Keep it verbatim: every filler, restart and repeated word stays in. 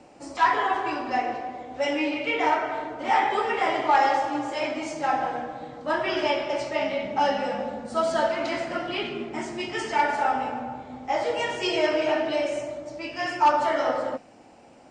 Starter of tube light. When we heat it up, there are two metallic wires inside this starter. One will get expanded earlier, so circuit gets complete and speakers start sounding. As you can see here, we have placed speakers outside also.